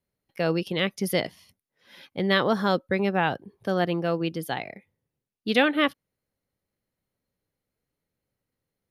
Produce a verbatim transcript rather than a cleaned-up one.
go, we can act as if, and that will help bring about the letting go we desire. You don't have